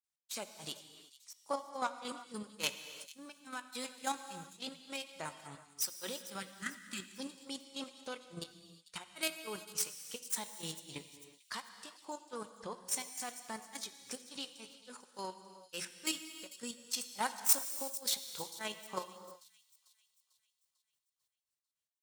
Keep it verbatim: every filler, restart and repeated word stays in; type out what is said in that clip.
しゃったり。ここは円墳で、水面は じゅうよんてんいちミリメートル 間、それぞれ ななてんきゅうミリメートル に耐えられるように設計されている。回転構造に搭載された ななじゅうきゅうミリメートル 砲 エフブイひゃくいち ライト速攻射搭載砲。